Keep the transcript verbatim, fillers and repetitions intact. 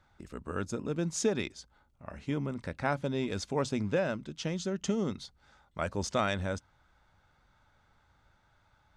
For birds that live in cities, our human cacophony is forcing them to change their tunes. Michael Stein has